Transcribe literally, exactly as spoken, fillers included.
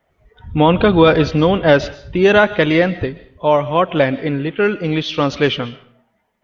Moncagua is known as "Tierra Caliente" or "hot land" in literal English translation.